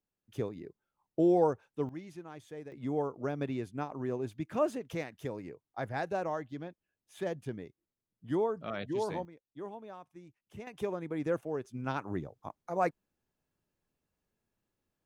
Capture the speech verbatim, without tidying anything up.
kill you. Or the reason I say that your remedy is not real is because it can't kill you. I've had that argument said to me. Your oh, your, home, your homeopathy can't kill anybody, therefore it's not real. I, I like